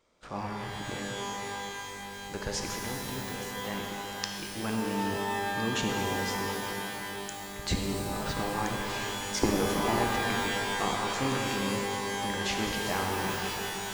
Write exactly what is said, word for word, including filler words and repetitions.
for you. Because if you don't do this, then when we motion this to a small line, it's going to go from all the uh, from the view, I'm going to shrink it down.